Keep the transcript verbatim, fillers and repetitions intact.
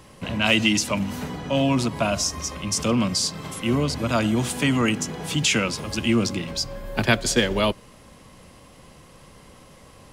And I Ds from all the past installments of Heroes. What are your favorite features of the Heroes games? I'd have to say, well,